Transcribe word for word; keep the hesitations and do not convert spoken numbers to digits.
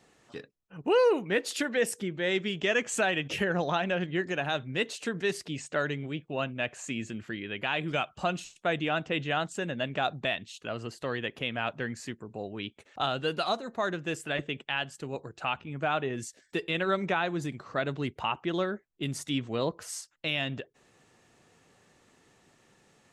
Woo! Mitch Trubisky, baby. Get excited, Carolina. You're going to have Mitch Trubisky starting week one next season for you. The guy who got punched by Deontay Johnson and then got benched. That was a story that came out during Super Bowl week. Uh, the, the other part of this that I think adds to what we're talking about is the interim guy was incredibly popular in Steve Wilks. And